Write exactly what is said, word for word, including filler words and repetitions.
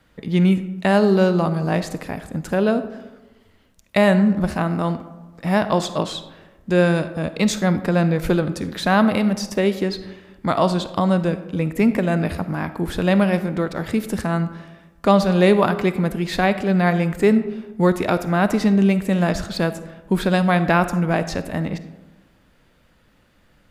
je niet ellenlange lijsten krijgt in Trello. En we gaan dan, hè, als, als de uh, Instagram kalender vullen we natuurlijk samen in met z'n tweetjes. Maar als dus Anne de LinkedIn kalender gaat maken, hoeft ze alleen maar even door het archief te gaan. Kan ze een label aanklikken met recyclen naar LinkedIn. Wordt die automatisch in de LinkedIn lijst gezet. Hoeft ze alleen maar een datum erbij te zetten en is